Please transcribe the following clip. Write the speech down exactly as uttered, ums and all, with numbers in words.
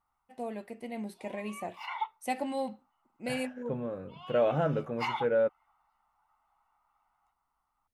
todo lo que tenemos que revisar. O sea, como medio, Como trabajando, como si fuera